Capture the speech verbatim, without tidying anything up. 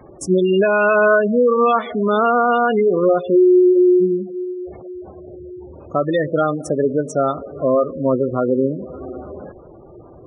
بسم الله الرحمن الرحيم। काबिल एहतराम सदर जलसा और मौजूद हाज़रीन,